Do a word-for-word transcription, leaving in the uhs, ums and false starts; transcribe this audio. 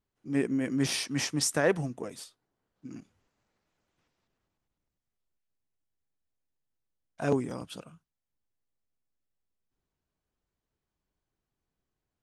م م مش مش مستوعبهم كويس. مم. قوي اه بصراحة.